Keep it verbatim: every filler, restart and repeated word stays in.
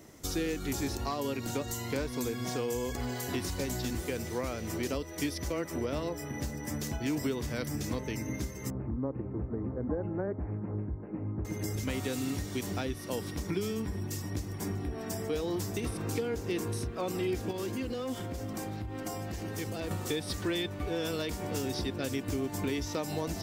Say this is our gasoline, so this engine can run. Without this card, well, you will have nothing. Nothing to play. And then next, Maiden with Eyes of Blue. Well, this card it's only for, you know, if I'm desperate, uh, like, oh shit, I need to play someone.